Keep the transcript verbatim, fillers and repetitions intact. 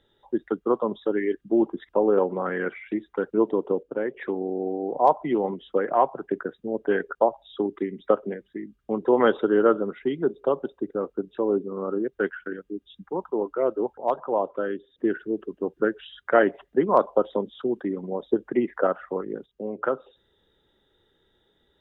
Tad, protams, arī ir būtiski palielinājies šis te viltoto preču apjoms vai apriti, kas notiek pasūtījuma starpniecību. Un to mēs arī redzam šī gada statistikā, kad salīdzinām ar iepriekšējo divdesmit otro gadu, atklātais tieši viltoto preču skaits privātpersonas sūtījumos ir trīskāršojies. Un kas